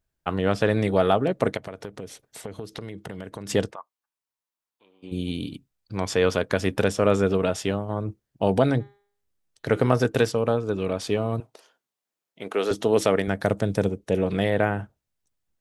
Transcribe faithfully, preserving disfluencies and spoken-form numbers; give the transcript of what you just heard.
A mí va a ser inigualable porque aparte pues fue justo mi primer concierto y no sé, o sea, casi tres horas de duración, o bueno, creo que más de tres horas de duración. Incluso estuvo Sabrina Carpenter de telonera.